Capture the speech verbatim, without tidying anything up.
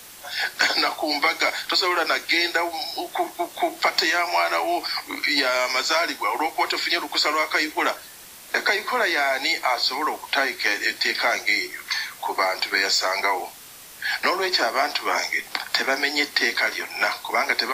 nakumbaga tosobola nagenda ku pate ya mwana wo ya mazaalibwa olwokuba tofunye lukusa lwa kayikola kayikola yaani asobola okutayika etteeka ng'eryo ku bantu be yasangawo n'olwekyo abantu bange tebamenye etteeka lyonna kubanga